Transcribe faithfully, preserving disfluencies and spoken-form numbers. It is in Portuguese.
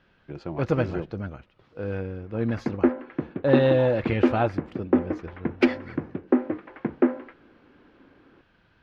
Eu, eu também gosto, também gosto. Uh, dá imenso trabalho. Uh, a quem os faz e, portanto, deve ser...